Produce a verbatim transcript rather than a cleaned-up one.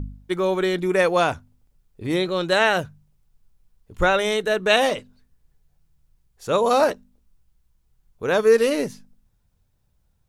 to go over there and do that? Why? If you ain't gonna die, it probably ain't that bad. So what? Whatever it is.